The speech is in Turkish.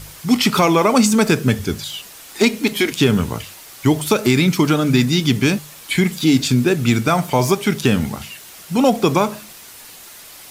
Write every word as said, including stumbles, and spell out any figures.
Bu çıkarlara mı hizmet etmektedir? Tek bir Türkiye mi var? Yoksa Erinç Hoca'nın dediği gibi Türkiye içinde birden fazla Türkiye mi var? Bu noktada